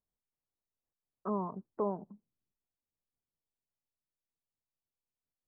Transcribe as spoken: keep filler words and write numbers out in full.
嗯，懂。